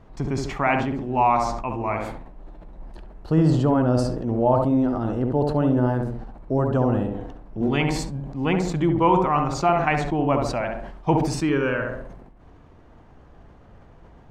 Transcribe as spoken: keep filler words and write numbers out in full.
to this tragic loss of life. Please join us in walking on April twenty-ninth or donate. Links, links to do both are on the Sutton High School website. Hope to see you there.